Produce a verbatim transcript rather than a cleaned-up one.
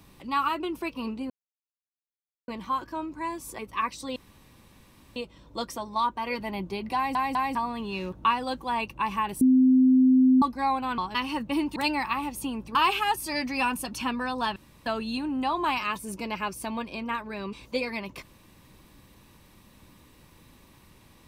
Now, I've been freaking doing hot compress. It's actually it looks a lot better than it did, guys. I'm telling you, I look like I had a growing on. I have been through ringer. I have seen through. I have surgery on September eleventh, so you know my ass is gonna have someone in that room. They are gonna